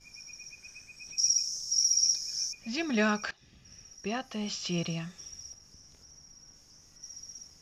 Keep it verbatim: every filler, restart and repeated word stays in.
земляк пятая серия.